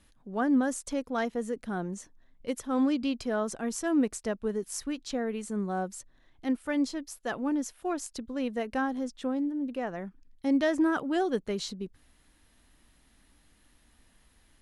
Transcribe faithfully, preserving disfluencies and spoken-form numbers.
One must take life as it comes. Its homely details are so mixed up with its sweet charities and loves and friendships that one is forced to believe that God has joined them together and does not will that they should be